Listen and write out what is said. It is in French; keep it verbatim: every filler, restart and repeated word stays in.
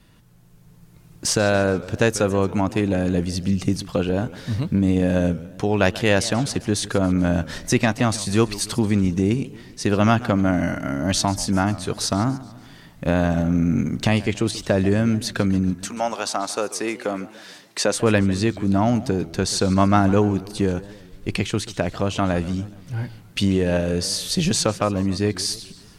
Ça, peut-être ça va augmenter la, la visibilité du projet, mm-hmm. mais euh, pour la création, c'est plus comme, euh, tu sais, quand tu es en studio puis tu trouves une idée, c'est vraiment comme un, un sentiment que tu ressens. Euh, quand il y a quelque chose qui t'allume, c'est comme une, tout le monde ressent ça, tu sais, comme que ça soit la musique ou non, tu as ce moment-là où il y, y a quelque chose qui t'accroche dans la vie. Ouais. Puis euh, c'est juste ça, faire de la musique.